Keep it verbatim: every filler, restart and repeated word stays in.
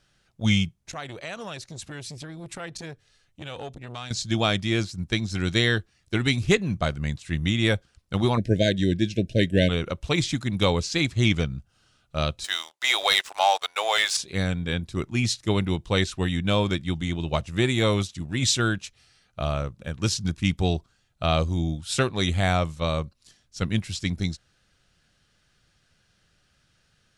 we try to analyze conspiracy theory. We try to, you know, open your minds to new ideas and things that are there that are being hidden by the mainstream media. And we want to provide you a digital playground, a, a place you can go, a safe haven uh, to be away from all the noise and, and to at least go into a place where you know that you'll be able to watch videos, do research, uh, and listen to people uh, who certainly have uh, some interesting things.